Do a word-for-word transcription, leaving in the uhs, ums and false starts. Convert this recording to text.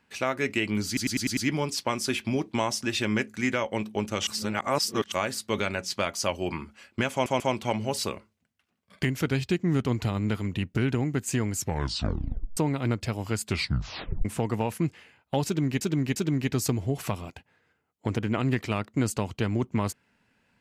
Klage gegen siebenundzwanzig mutmaßliche Mitglieder und Unterstützer des Reichsbürgernetzwerks erhoben. Mehr von, von, von Tom Husse. Den Verdächtigen wird unter anderem die Bildung bzw. einer terroristischen vorgeworfen. Außerdem geht, geht, geht es um Hochverrat. Unter den Angeklagten ist auch der mutmaßliche